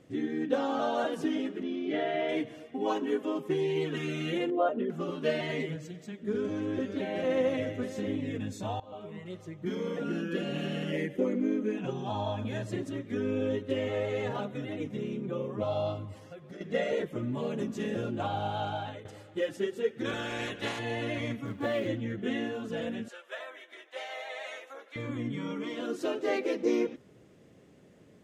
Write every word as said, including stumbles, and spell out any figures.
Who does it? Wonderful feeling, wonderful day. Yes, it's a good day for singing a song, and it's a good day for moving along. Yes, it's a good day. How could anything go wrong? A good day from morning till night. Yes, it's a good day for paying your bills, and it's a very good day for curing your ills. So take a deep